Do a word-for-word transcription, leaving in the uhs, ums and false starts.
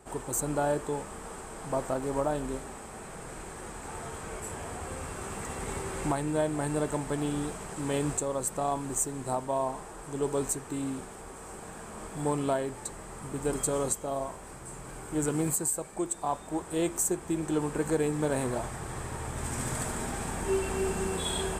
को पसंद आए तो बात आगे बढ़ाएंगे। Mahindra and Mahindra company, main Chowrasta, Amrit Singh dhaba, global city, moonlight, Bidar चौरस्ता, ये ज़मीन से सब कुछ आपको एक से तीन किलोमीटर के रेंज में रहेगा।